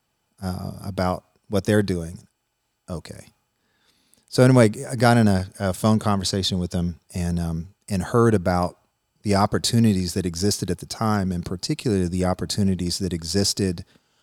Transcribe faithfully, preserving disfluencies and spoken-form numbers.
uh, about what they're doing. Okay. So anyway, I got in a, a phone conversation with them and um, and heard about the opportunities that existed at the time, and particularly the opportunities that existed